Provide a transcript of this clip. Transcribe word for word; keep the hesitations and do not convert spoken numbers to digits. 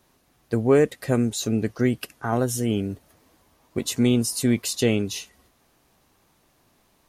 The word comes from the Greek "allozein", which means to exchange.